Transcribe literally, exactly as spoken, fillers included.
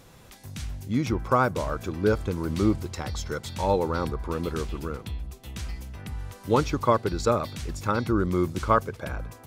Use your pry bar to lift and remove the tack strips all around the perimeter of the room. Once your carpet is up, it's time to remove the carpet pad.